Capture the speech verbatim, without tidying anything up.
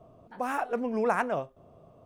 บ้าแล้วมึงรู้ร้านเหรอ